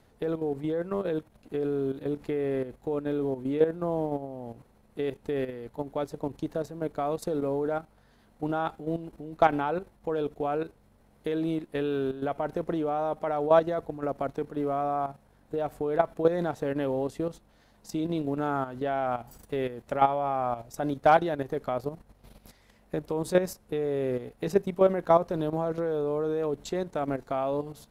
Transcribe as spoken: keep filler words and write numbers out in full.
el gobierno, el, el, el que con el gobierno este, con cual se conquista ese mercado se logra una, un, un canal por el cual el, el, la parte privada paraguaya como la parte privada de afuera pueden hacer negocios sin ninguna ya eh, traba sanitaria en este caso. Entonces, eh, ese tipo de mercados tenemos alrededor de ochenta mercados